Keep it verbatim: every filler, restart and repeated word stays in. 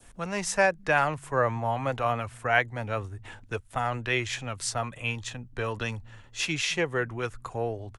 When they sat down for a moment on a fragment of the, the foundation of some ancient building, she shivered with cold.